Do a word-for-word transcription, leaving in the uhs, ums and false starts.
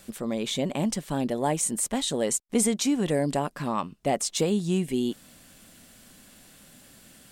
information and to find a licensed specialist, visit Juvederm dot com. That's J U V